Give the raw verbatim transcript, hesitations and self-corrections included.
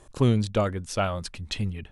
Clune's dogged silence continued.